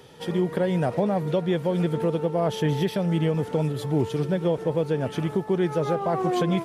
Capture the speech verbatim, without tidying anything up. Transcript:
Czyli Ukraina. Ona w dobie wojny wyprodukowała sześćdziesiąt milionów ton zbóż różnego pochodzenia, czyli kukurydza, rzepaku, pszenicy.